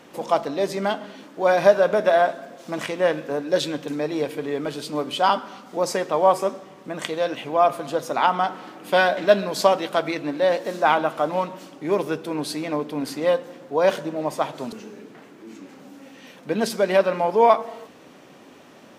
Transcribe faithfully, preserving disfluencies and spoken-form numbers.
التوافقات اللازمة، وهذا بدأ من خلال اللجنة المالية في مجلس نواب الشعب وسيتواصل من خلال الحوار في الجلسة العامة، فلن نصادق بإذن الله إلا على قانون يرضي التونسيين والتونسيات ويخدم مصلحتهم. بالنسبة لهذا الموضوع